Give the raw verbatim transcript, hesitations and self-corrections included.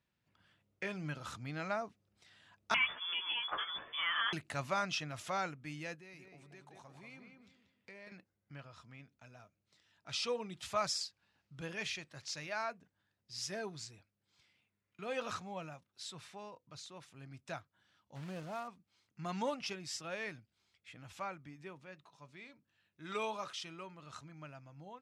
אין מרחמין עליו, כוון שנפל בידי עובדי כוכבים, אין מרחמין עליו. השור נתפס ברשת הצייד, זהו זה. לא ירחמו עליו, סופו בסוף למיתה. אומר רב, ממון של ישראל שנפל בידי עובד כוכבים, לא רק שלא מרחמים על הממון,